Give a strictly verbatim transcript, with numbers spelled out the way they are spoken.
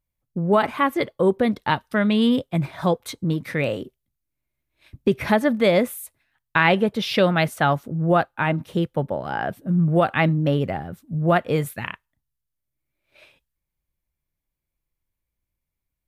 What has it opened up for me and helped me create? Because of this, I get to show myself what I'm capable of and what I'm made of. What is that?